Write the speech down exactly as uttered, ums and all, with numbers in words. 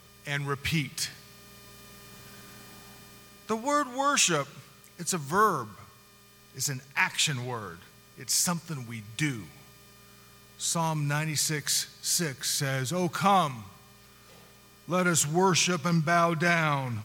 and repeat. The word worship, it's a verb. It's an action word. It's something we do. Psalm ninety-six six says, "Oh, come, let us worship and bow down.